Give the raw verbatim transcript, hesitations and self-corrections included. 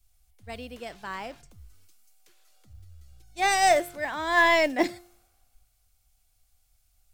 Ready to get vibed? Yes, we're on.